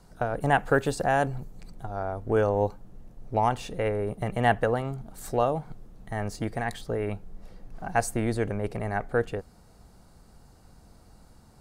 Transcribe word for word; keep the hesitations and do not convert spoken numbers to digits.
uh, in-app purchase ad uh, will launch a, an in-app billing flow, and so you can actually ask the user to make an in-app purchase.